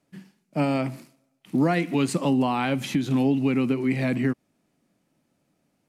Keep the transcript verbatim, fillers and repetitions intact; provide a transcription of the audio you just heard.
uh, Wright was alive. She was an old widow that we had here.